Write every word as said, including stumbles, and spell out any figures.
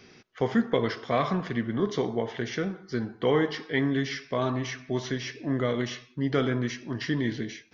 Verfügbare Sprachen für die Benutzeroberfläche sind Deutsch, Englisch, Spanisch, Russisch, Ungarisch, Niederländisch und Chinesisch.